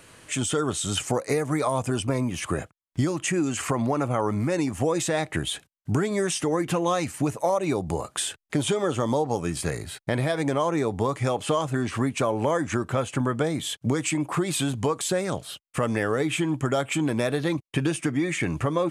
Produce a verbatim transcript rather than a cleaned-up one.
Services for every author's manuscript. You'll choose from one of our many voice actors. Bring your story to life with audiobooks. Consumers are mobile these days, and having an audiobook helps authors reach a larger customer base, which increases book sales. From narration, production, and editing to distribution, promotion,